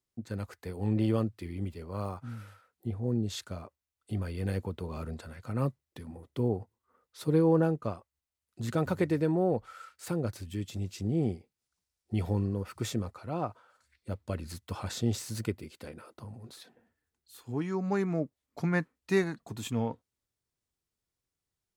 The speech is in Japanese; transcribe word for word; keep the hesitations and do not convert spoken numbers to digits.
じゃなくてオンリーワンっていう意味では、うん、日本にしか今言えないことがあるんじゃないかなって思うと、それをなんか時間かけてでもさんがつじゅういちにちに日本の福島からやっぱりずっと発信し続けていきたいなと思うんですよね。そういう思いも込めて今年の